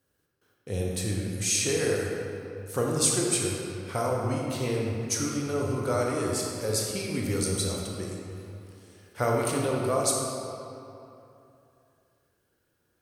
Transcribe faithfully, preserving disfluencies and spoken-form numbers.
and to share from the Scripture how we can truly know who God is as He reveals Himself to be, how we can know God's